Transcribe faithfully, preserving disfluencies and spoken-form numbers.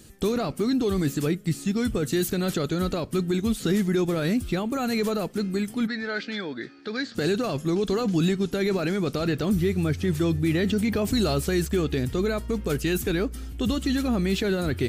तो अगर आप लोग इन दोनों में से भाई किसी को भी परचेज करना चाहते हो ना, तो आप लोग बिल्कुल सही वीडियो पर आए। यहाँ पर आने के बाद आप लोग बिल्कुल भी निराश नहीं होगे। तो गाइस पहले तो आप लोगों को थोड़ा बुल्ली कुत्ता के बारे में बता देता हूँ। ये एक मस्टिफ डॉग ब्रीड है जो कि काफी लार्ज साइज के होते हैं। तो अगर आप लोग परचेज कर रहे हो तो दो चीजों का हमेशा ध्यान रखें।